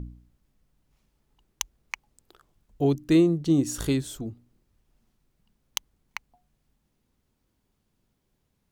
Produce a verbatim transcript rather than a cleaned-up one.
O tem jeans resu.